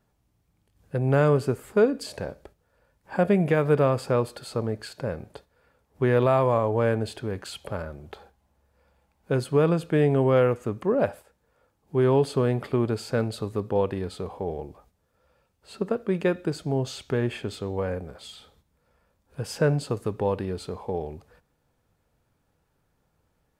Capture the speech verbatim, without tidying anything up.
And now as a third step, having gathered ourselves to some extent, we allow our awareness to expand. As well as being aware of the breath, we also include a sense of the body as a whole, so that we get this more spacious awareness, a sense of the body as a whole.